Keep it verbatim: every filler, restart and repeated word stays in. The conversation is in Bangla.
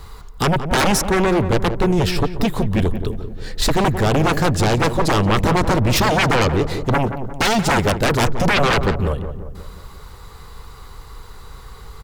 আমি প্যারিস কর্নারের ব্যাপারটা নিয়ে সত্যি খুব বিরক্ত। সেখানে গাড়ি রাখার জায়গা খোঁজা মাথা ব্যথার বিষয় হয়ে দাঁড়াবে এবং এই জায়গাটা রাত্রিরে নিরাপদ নয়।